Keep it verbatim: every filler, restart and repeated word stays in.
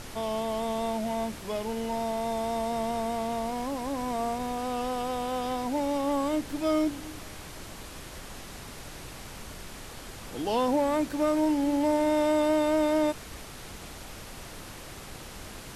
الله أكبر الله أكبر الله أكبر الله